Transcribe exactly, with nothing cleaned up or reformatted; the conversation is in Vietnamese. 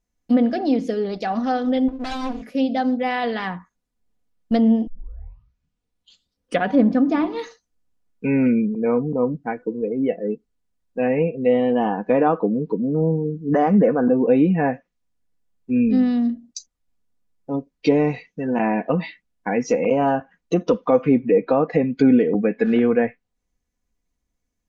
mình có nhiều sự lựa chọn hơn, nên đôi khi đâm ra là mình trở thành chống trái á. Ừ, đúng đúng, Thái cũng nghĩ vậy. Đấy nên là cái đó cũng cũng đáng để mà lưu ý ha. Ừ, Ừ. ok. Nên là ôi, Hải sẽ ờ, tiếp tục coi phim để có thêm tư liệu về tình yêu đây.